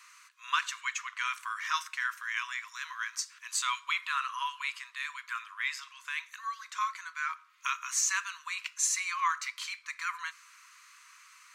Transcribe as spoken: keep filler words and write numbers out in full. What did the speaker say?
much of which would go for health care for illegal immigrants. And so we've done all we can do. We've done the reasonable thing, and we're only talking about a, a seven-week C R to keep the government